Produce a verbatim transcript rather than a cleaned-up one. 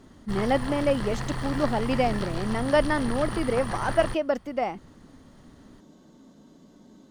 ನೆಲದ ಮೇಲೆ ಎಷ್ಟು ಕೂದಲು ಹರಡಿದೆ ಅಂದ್ರೆ ನಂಗದ್ನ ನೋಡ್ತಿದ್ರೆ ವಾಕರಿಕೆ ಬರ್ತಿದೆ.